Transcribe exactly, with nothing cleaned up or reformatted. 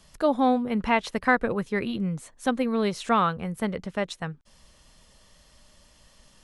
Go home and patch the carpet with your Eatons, something really strong, and send it to fetch them.